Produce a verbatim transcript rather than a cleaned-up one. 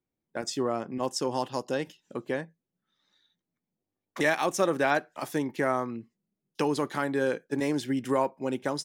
That's your uh, not so hot hot take. Okay. Yeah, outside of that, I think um, those are kind of the names we drop when it comes